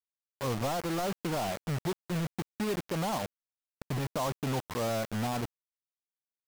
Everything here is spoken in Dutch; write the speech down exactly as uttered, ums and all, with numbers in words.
Waarde luisteraar, je zit in het verkeerde kanaal. Dus als je nog uh, naar de